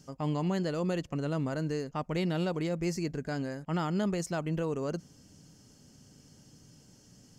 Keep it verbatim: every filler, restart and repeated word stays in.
அவங்க அம்மா இந்த லவ் மேரேஜ் பண்ணதெல்லாம் மறந்து அப்படியே நல்லபடியா பேசிக்கிட்டு இருக்காங்க. ஆனா அண்ணன் பேசல அப்படின்ற ஒரு வருத்தம்